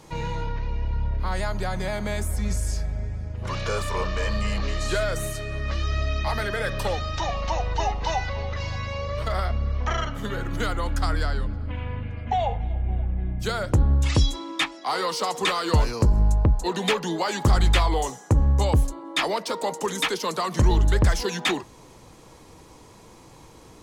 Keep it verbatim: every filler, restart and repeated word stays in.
I am their nemesis. Protect from enemies. Yes. How many men come? Me I don't carry iron. Yeah. Iron sharpen iron. Odu modu, why you carry gallon? Buff. I want check on police station down the road. Make I show you code.